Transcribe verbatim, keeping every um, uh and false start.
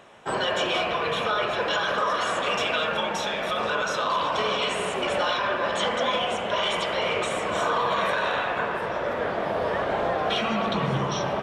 ninety-eight point five for Pathos. eighty-nine point two for Limassol. This is the home of today's best picks.